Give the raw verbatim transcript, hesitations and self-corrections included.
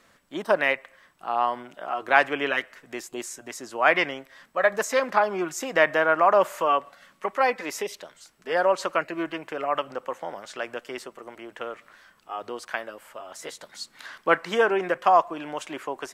Ethernet um, uh, gradually, like this, this, this is widening, but at the same time you will see that there are a lot of uh, proprietary systems. They are also contributing to a lot of the performance, like the K supercomputer, uh, those kind of uh, systems. But here in the talk we will mostly focus